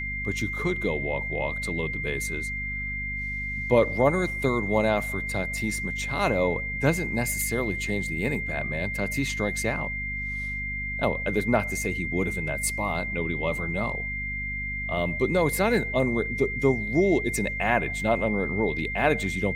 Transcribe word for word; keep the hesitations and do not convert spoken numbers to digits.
but you could go walk-walk to load the bases. But runner at third, one out for Tatis Machado doesn't necessarily change the inning, Pat, man. Tatis strikes out. Oh, there's not to say he would have in that spot. Nobody will ever know. Um, but no, it's not an unwritten, the, the rule, it's an adage, not an unwritten rule. The adage is you don't